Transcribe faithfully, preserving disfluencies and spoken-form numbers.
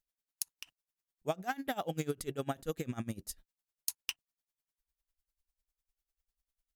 Waganda ong'eyo tedo matoke mamit.